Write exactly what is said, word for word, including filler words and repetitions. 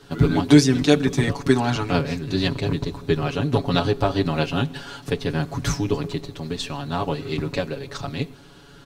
Un peu le moins deuxième tôt. câble était coupé dans la jungle. Ah ouais, le deuxième câble était coupé dans la jungle, donc on a réparé dans la jungle. En fait, il y avait un coup de foudre qui était tombé sur un arbre et, et le câble avait cramé.